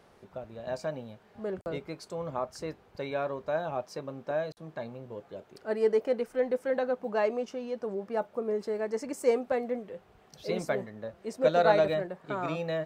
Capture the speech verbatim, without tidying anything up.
चिपका दिया, ऐसा नहीं है। बिल्कुल, एक एक स्टोन हाथ से तैयार होता है, हाथ से बनता है, इसमें टाइमिंग बहुत जाती है। और ये देखिए डिफरेंट डिफरेंट अगर पुगाई में चाहिए तो वो भी आपको मिल जाएगा, जैसे कि सेम पेंडेंट है, सेम पेंडेंट है, कलर अलग है, ये ग्रीन है,